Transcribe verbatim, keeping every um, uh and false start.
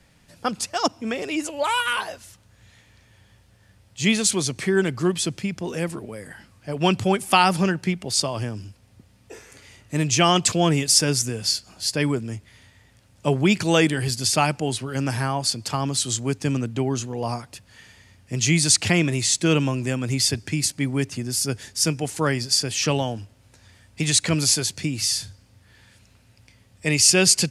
I'm telling you, man, he's alive. Jesus was appearing to groups of people everywhere. At one point, five hundred people saw him. And in John twenty, it says this. Stay with me. A week later, his disciples were in the house, and Thomas was with them, and the doors were locked. And Jesus came, and he stood among them, and he said, peace be with you. This is a simple phrase. It says, shalom. He just comes and says, peace. And he says to